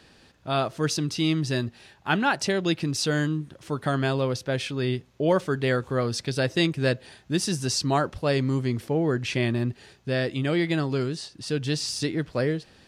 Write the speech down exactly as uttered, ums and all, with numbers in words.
uh, for some teams. And I'm not terribly concerned for Carmelo especially, or for Derrick Rose, because I think that this is the smart play moving forward, Shannon, that you know you're going to lose, so just sit your players.